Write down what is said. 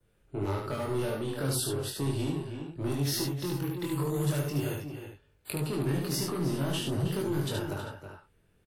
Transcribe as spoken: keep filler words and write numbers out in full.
नाकामयाबी का सोचते ही मेरी सिट्टी पिट्टी गुम हो जाती है, क्योंकि मैं किसी को निराश नहीं करना चाहता।